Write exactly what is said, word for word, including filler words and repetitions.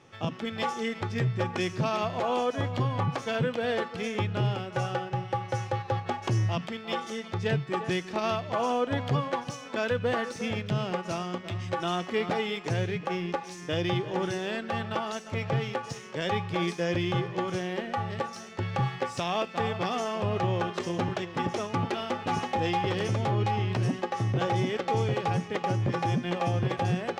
अपनी इज्जत दिखा और घूम कर बैठी नादानी, अपनी इज्जत दिखा और घूम कर बैठी नादानी। नाक गई घर की डरी उड़ैन, नाक गई घर की डरी उड़ैन। सात भावरो छोड़ के तौना दइए मोरी ने, नए तो हटगत दिन और नैन